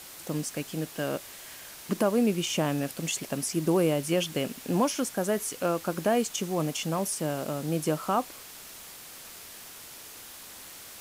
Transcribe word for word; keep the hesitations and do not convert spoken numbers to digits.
там, с какими-то бытовыми вещами, в том числе там, с едой и одеждой. Можешь рассказать, когда и с чего начинался Медиахаб?